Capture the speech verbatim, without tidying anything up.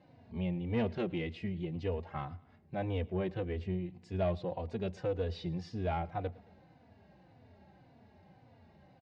面你没有特别去研究它，那你也不会特别去知道说哦这个车的形式啊，它的